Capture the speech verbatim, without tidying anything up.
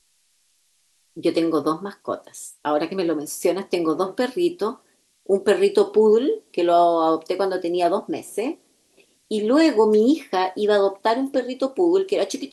Yo tengo dos mascotas. Ahora que me lo mencionas, tengo dos perritos. Un perrito poodle que lo adopté cuando tenía dos meses. Y luego mi hija iba a adoptar un perrito poodle que era chiquitito